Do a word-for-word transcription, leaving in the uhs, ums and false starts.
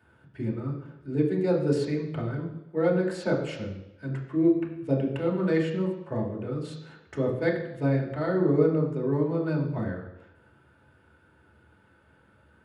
Pina, living at the same time, were an exception and proved the determination of Providence to effect the entire ruin of the Roman Empire.